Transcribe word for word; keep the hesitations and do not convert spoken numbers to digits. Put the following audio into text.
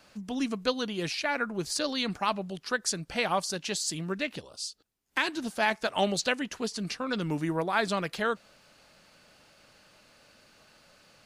believability is shattered with silly, improbable tricks and payoffs that just seem ridiculous. Add to the fact that almost every twist and turn in the movie relies on a character